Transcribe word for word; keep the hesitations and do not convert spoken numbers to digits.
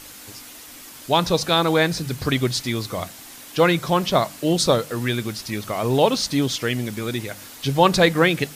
One Toscano Anderson's a pretty good steals guy. Johnny Concha, also a really good steals guy. A lot of steal streaming ability here. Javonte Green can